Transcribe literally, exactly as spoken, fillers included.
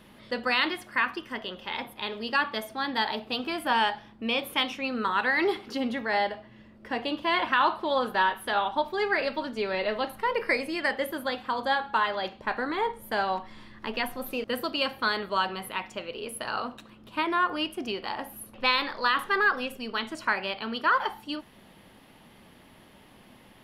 The brand is Crafty Cooking Kits, and we got this one that I think is a mid-century modern gingerbread cooking kit. How cool is that? So hopefully we're able to do it. It looks kind of crazy that this is like held up by like peppermint, so I guess we'll see. This will be a fun Vlogmas activity, so cannot wait to do this. Then last but not least, we went to Target and we got a few